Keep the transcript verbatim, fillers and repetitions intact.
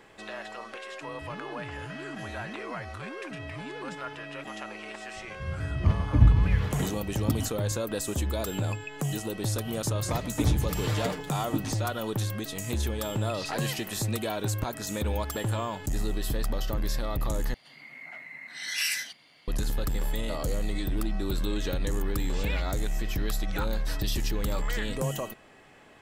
Stash them bitches twelve on the way. We got there right quick. Bustin' out that Drake, I'm tryna hit some shit. Uh-huh, come here. This one bitch want me to her ass up, that's what you gotta know. This little bitch suck me up so sloppy, think she fuck with a joke. I already started with this bitch and hit you in your nose. I just stripped this nigga out of his pockets, made him walk back home. This little bitch Facebook strong as hell, I call her with this fucking fin. All y'all niggas really do is lose, y'all never really win. I got futuristic guns to shoot you in your kin. Don't talk.